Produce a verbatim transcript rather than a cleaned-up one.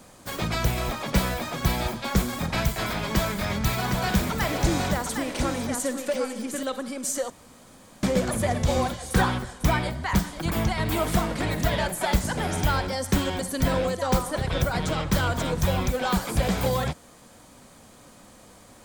He's been loving himself. I said, boy, stop, run it back. You damn, you're fucking, can you play that sex? I'm as smart as to Mister Know-It-All. Said I could write drop down to a formula. I said, boy.